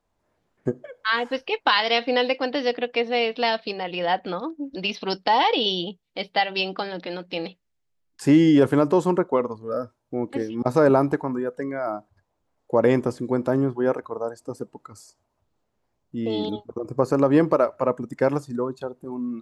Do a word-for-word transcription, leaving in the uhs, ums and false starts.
Ay, pues qué padre, a final de cuentas yo creo que esa es la finalidad, ¿no? Disfrutar y estar bien con lo que uno tiene. Sí, y al final todos son recuerdos, ¿verdad? Como Pues que sí. más adelante, cuando ya tenga cuarenta, cincuenta años, voy a recordar estas épocas. Y lo Sí. importante es pasarla bien para, para platicarlas y luego echarte un,